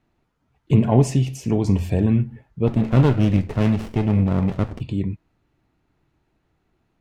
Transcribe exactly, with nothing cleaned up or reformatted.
In aussichtslosen Fällen wird in aller Regel keine Stellungnahme abgegeben.